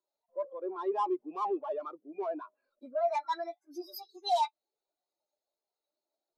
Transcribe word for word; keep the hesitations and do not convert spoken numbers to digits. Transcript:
তোরে মাইরা আমি ঘুমামু ভাই, আমার ঘুম হয় না। কি করে জানতাম না তুই সুসে খিদে